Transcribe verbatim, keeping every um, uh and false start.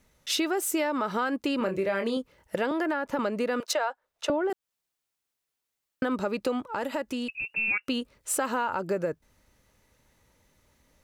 शिवस्य महान्ति मन्दिराणि रङ्गनाथमन्दिरं च चोळ भवितुम् अर्हति अपि सः अगदत्।